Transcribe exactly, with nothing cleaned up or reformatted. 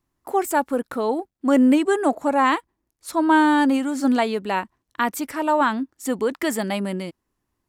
खरसाफोरखौ मोन्नैबो नखरा समानै रुजुनलायोब्ला आथिखालाव आं जोबोद गोजोन्नाय मोनो।